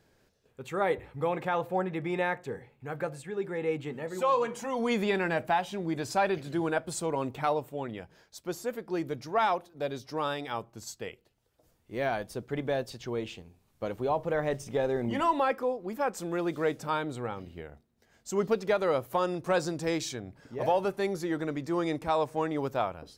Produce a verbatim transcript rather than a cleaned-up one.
That's right. I'm going to California to be an actor. You know, I've got this really great agent and everyone... So, in true We the Internet fashion, we decided to do an episode on California, specifically the drought that is drying out the state. Yeah, it's a pretty bad situation. But if we all put our heads together and... You know, Michael, we've had some really great times around here. So we put together a fun presentation yeah. of all the things that you're going to be doing in California without us.